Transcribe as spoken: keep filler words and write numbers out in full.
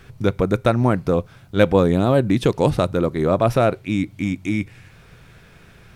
después de estar muerto, le podían haber dicho cosas de lo que iba a pasar y, y, y